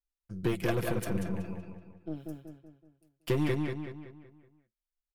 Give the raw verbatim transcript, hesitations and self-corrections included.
big elephant in the room. Mm-hmm. Can you, can you